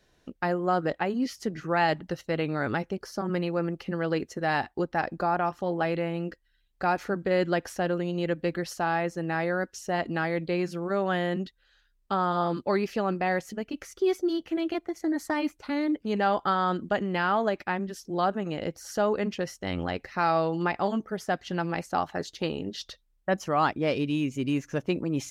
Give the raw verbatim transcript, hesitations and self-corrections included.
I love it. I used to dread the fitting room. I think so many women can relate to that, with that god-awful lighting. God forbid, like suddenly you need a bigger size and now you're upset. Now your day's ruined. Um, or you feel embarrassed to be like, excuse me, can I get this in a size ten? You know, um, but now like I'm just loving it. It's so interesting, like how my own perception of myself has changed. That's right. Yeah, it is. It is. Because I think when you